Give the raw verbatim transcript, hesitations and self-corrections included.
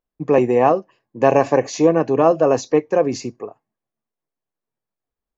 exemple ideal de refracció natural de l'espectre visible.